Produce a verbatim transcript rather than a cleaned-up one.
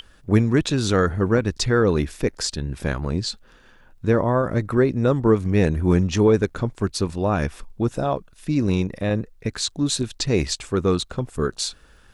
When riches are hereditarily fixed in families, there are a great number of men who enjoy the comforts of life without feeling an exclusive taste for those comforts.